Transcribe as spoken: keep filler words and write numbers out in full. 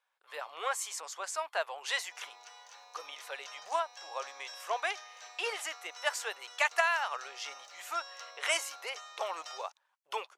Vers moins six cent soixante avant Jésus-Christ, comme il fallait du bois pour allumer une flambée, ils étaient persuadés qu'Atar, le génie du feu, résidait dans le bois. Donc